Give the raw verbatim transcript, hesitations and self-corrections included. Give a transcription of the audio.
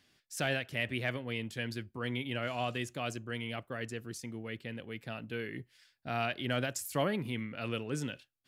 say that campy, haven't we, in terms of bringing, you know, oh, these guys are bringing upgrades every single weekend that we can't do. Uh, you know, that's throwing him a little, isn't it?